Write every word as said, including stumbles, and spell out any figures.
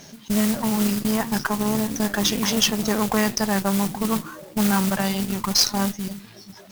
Gen Uwingliya akaba yaratakaje ijisho rye ubwo yataraga amakuru mu ntambara ya Yugoslavia